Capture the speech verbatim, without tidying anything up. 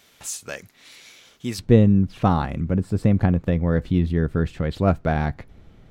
thing. He's been fine, but it's the same kind of thing where if he's your first choice left back,